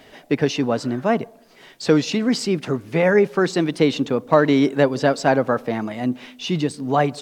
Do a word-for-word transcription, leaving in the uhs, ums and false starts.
because she wasn't invited. So she received her very first invitation to a party that was outside of our family, and she just lights